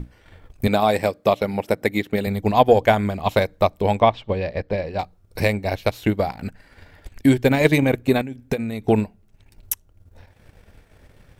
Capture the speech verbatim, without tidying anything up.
niin ne aiheuttaa semmoista, että tekisi mieli niin kuin avokämmen asettaa tuohon kasvojen eteen ja henkäistä syvään. Yhtenä esimerkkinä nyt niin kuin